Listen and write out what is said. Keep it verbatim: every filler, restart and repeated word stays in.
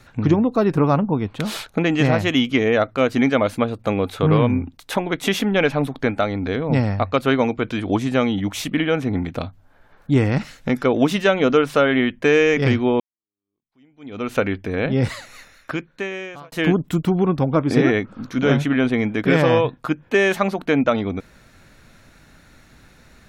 그 정도까지 들어가는 거겠죠. 근데 이제 네. 사실 이게 아까 진행자 말씀하셨던 것처럼 음. 천구백칠십 년에 상속된 땅인데요. 네. 아까 저희가 언급했듯이 오 시장이 육십일 년생입니다. 예. 그러니까 오 시장이 여덟 살일 때 예. 그리고 부인분이 여덟 살일 때 예. 그때 사실 두, 두, 두 분은 동갑이세요? 네. 둘 다 육십일 년생인데 그래서 예. 그때 상속된 땅이거든요.